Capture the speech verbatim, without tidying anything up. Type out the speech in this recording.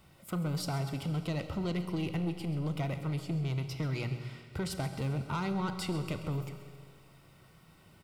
from both sides. We can look at it politically, and we can look at it from a humanitarian perspective, and I want to look at both